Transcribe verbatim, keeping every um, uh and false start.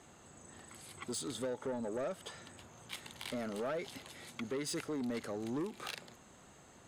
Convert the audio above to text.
This is Velcro on the left and right. You basically make a loop